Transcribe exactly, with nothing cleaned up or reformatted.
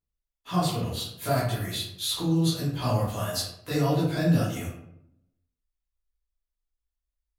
Hospitals, factories, schools, and power plants, they all depend on you.